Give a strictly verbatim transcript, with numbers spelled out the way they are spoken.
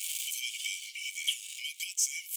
I've heard about me that my guts have